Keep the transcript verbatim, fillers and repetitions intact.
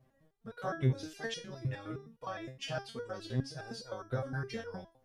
McCartney was affectionately known by Chatswood residents as our Governor General.